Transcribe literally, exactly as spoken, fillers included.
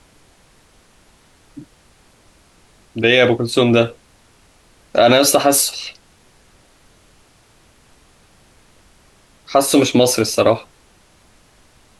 ده ايه ابو كلثوم ده؟ انا لسه حاسه حاسه مش مصري الصراحه.